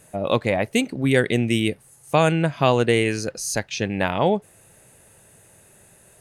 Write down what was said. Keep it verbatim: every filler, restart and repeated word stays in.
Uh, okay, I think we are in the fun holidays section now.